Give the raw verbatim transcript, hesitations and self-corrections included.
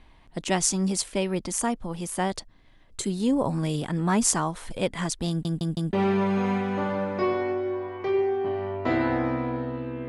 Addressing his favorite disciple, he said, "To you only and myself it has been